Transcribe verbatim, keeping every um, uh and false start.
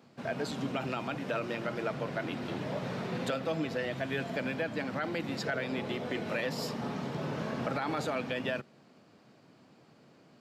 Ada sejumlah nama di dalam yang kami laporkan itu. Contoh misalnya kandidat-kandidat yang ramai di sekarang ini di Pilpres. Pertama soal Ganjar